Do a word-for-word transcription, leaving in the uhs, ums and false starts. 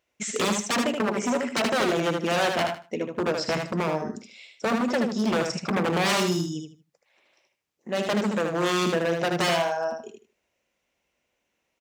Es es parte como que siento que es parte de la identidad de acá, te lo juro, o sea, es como somos muy tranquilos, es como que no hay no hay tanto revuelo, no hay tanta